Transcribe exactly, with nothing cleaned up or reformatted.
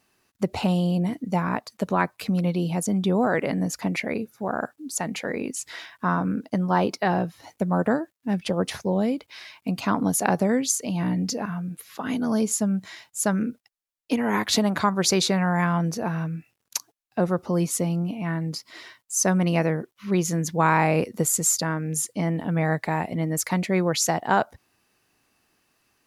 the pain that the Black community has endured in this country for centuries. Um, in light of the murder of George Floyd and countless others, and um, finally some some interaction and conversation around um, over-policing and so many other reasons why the systems in America and in this country were set up